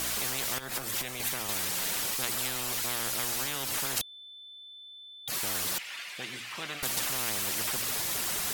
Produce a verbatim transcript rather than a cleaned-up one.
in the art of Jimmy Fallon, that you are a real person, that you've put in the time, that you're